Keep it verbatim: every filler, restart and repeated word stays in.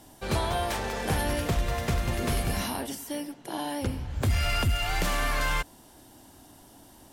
Hard to say goodbye.